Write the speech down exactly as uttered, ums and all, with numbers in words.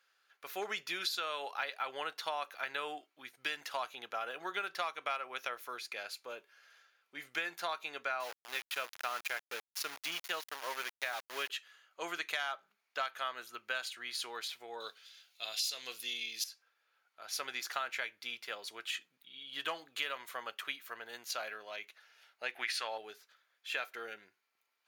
Before we do so, I, I want to talk, I know we've been talking about it, and we're going to talk about it with our first guest, but we've been talking about Nick Chubb's contract, but some details from Over the Cap, which over the cap dot com is the best resource for uh, some of these uh, some of these contract details, which you don't get them from a tweet from an insider like like we saw with Schefter and